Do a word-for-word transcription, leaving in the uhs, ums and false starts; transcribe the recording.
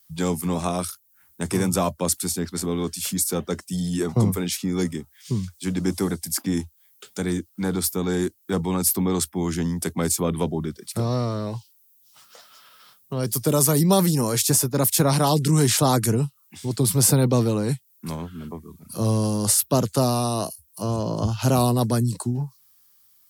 měl v nohách nějaký ten zápas, přesně jak jsme se bavili o té šířce a tak té hmm. konferenční ligy. Hmm. Že kdyby teoreticky tady nedostali Jablonec v tom rozpoložení, tak mají třeba dva body teďka. Jo, jo, jo. No je to teda zajímavý, no. Ještě se teda včera hrál druhý šlágr, o tom jsme se nebavili. No, nebavili. Uh, Sparta uh, hrála na Baníku